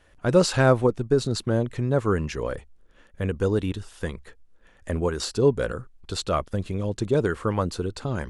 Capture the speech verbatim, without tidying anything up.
I thus have what the businessman can never enjoy, an ability to think, and what is still better, to stop thinking altogether for months at a time.